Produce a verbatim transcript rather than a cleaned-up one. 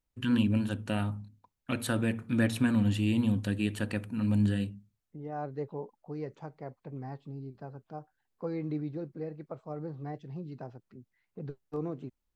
Captain नहीं बन सकता। अच्छा बैट बैट्समैन होना चाहिए, ये नहीं होता कि अच्छा कैप्टन बन जाए। यार देखो, कोई अच्छा कैप्टन मैच नहीं जीता सकता, कोई इंडिविजुअल प्लेयर की परफॉर्मेंस मैच नहीं जीता सकती, ये दो, दोनों चीज